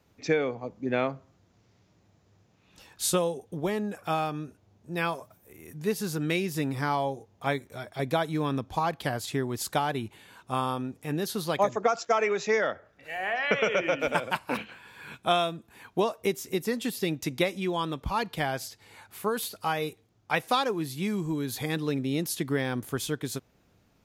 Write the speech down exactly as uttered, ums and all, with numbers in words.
too, you know. So when um, now this is amazing how I, I got you on the podcast here with Scotty, um, and this was like oh, a, I forgot Scotty was here. Hey. um, well, it's it's interesting to get you on the podcast. First, I I thought it was you who was handling the Instagram for Circus of